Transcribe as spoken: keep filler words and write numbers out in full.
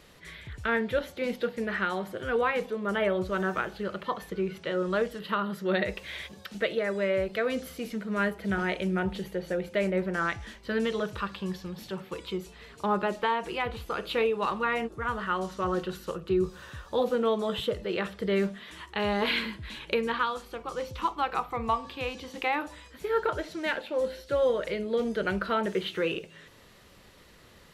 I'm just doing stuff in the house. I don't know why I've done my nails when I've actually got the pots to do still and loads of housework. But yeah, we're going to see Simple Minds tonight in Manchester, so we're staying overnight. So in the middle of packing some stuff which is on my bed there. But yeah, I just thought I'd show you what I'm wearing around the house while I just sort of do all the normal shit that you have to do uh, in the house. So I've got this top that I got from Monkey ages ago. I think I got this from the actual store in London on Carnaby Street.